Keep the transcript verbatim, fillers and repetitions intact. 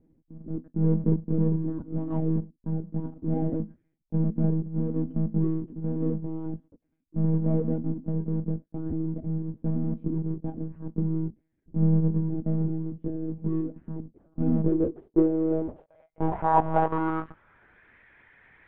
Experience and have memories.